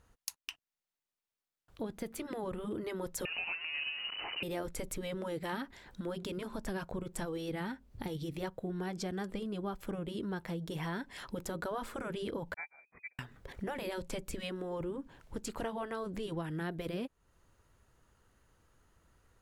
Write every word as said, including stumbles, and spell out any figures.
Ũteti mũru nĩ mũtũ ĩrĩa ũteti wĩ mwega mũingĩ nĩ ũhotaga kũruta wĩra, aigithia kuma nja na thĩinĩ wa bũrũri makaingĩha, ũtonga wa bũrũri ũka. No rĩrĩa ũteti wĩ mũru gũtikoragwo na ũthii wa na mbere.